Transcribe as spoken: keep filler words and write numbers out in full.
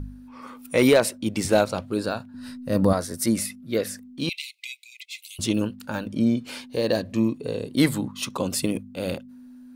Uh, yes, he deserves appraisal, uh, but as it is, yes, he did do good should continue, and he uh, that do uh, evil should continue. Uh,